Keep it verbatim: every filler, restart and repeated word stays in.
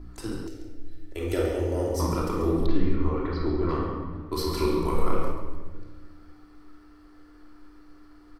Tid. En gammal man som berättade om otyg i de mörka skogarna och som trodde på det själv.